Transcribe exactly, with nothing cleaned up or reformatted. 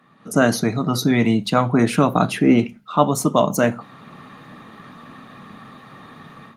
在随后的岁月里，将会设法确立哈布斯堡在